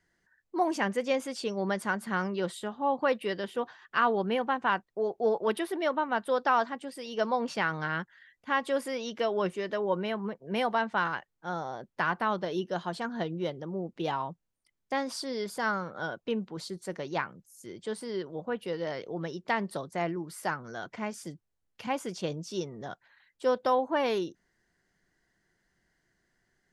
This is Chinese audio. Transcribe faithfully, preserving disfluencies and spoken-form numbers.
梦想这件事情，我们常常有时候会觉得说啊，我没有办法，我我我就是没有办法做到，它就是一个梦想啊，它就是一个我觉得我没有没没有办法呃达到的一个好像很远的目标。但事实上呃并不是这个样子，就是我会觉得我们一旦走在路上了，开始开始前进了，就都会